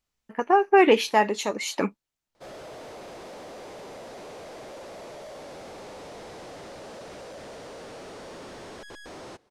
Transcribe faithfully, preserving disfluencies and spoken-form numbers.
kadar böyle işlerde çalıştım.